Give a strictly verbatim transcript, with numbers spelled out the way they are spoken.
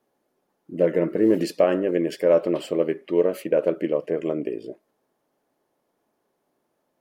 Dal Gran Premio di Spagna venne schierata una sola vettura affidata al pilota irlandese.